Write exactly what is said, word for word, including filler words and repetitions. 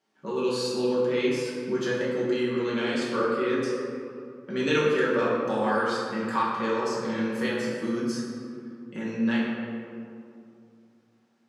a little slower pace, which I think will be really nice for our kids. I mean, they don't care about bars and cocktails and fancy foods and night